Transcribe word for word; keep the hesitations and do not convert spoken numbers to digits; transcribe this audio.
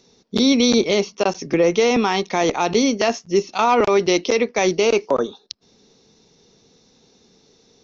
Ili estas gregemaj kaj aliĝas ĝis aroj de kelkaj dekoj.